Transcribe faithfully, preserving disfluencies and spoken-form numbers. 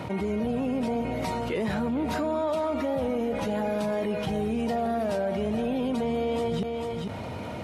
कि हम खो गए प्यार की रागनी में।